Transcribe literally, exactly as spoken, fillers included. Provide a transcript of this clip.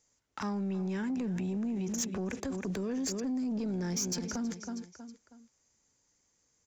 А у меня любимый вид спорта художественная гимнастика.